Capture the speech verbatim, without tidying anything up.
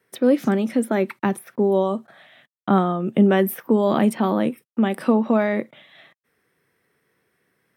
It's really funny because, like, at school, um, in med school, I tell, like, my cohort,